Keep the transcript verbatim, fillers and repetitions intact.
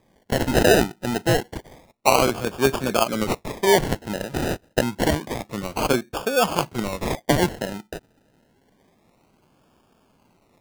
and then in the book, I had written about them as pro-happiness and don't happiness. So clear happiness, in essence,